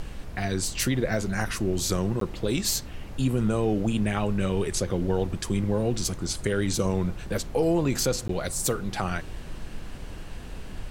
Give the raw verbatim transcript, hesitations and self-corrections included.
as treated as an actual zone or place, even though we now know it's like a world between worlds. It's like this fairy zone that's only accessible at certain times.